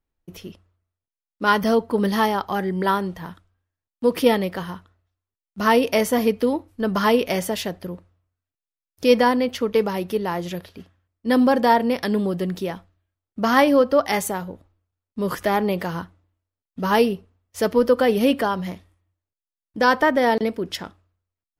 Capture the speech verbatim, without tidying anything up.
थी। माधव कुम्हलाया और म्लान था। मुखिया ने कहा, भाई ऐसा हितू न भाई ऐसा शत्रु। केदार ने छोटे भाई की लाज रख ली। नंबरदार ने अनुमोदन किया, भाई हो तो ऐसा हो। मुख्तार ने कहा, भाई सपूतों का यही काम है। दाता दयाल ने पूछा,